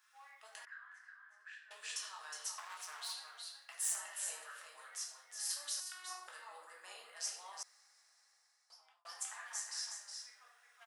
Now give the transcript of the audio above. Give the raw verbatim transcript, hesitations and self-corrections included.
But the tides, offers, and side favorite words, sources will remain as long as that's access.